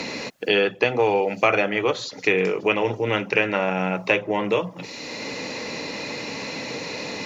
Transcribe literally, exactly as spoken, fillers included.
Eh, tengo un par de amigos que, bueno, un- uno entrena taekwondo